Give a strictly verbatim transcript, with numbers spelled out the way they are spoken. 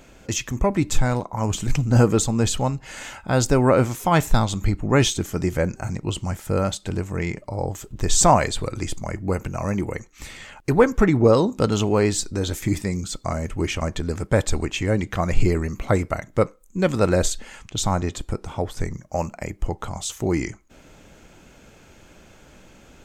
As you can probably tell, I was a little nervous on this one, as there were over five thousand people registered for the event, and it was my first delivery of this size, well, at least my webinar anyway. It went pretty well, but as always, there's a few things I'd wish I'd deliver better, which you only kind of hear in playback, but nevertheless, decided to put the whole thing on a podcast for you.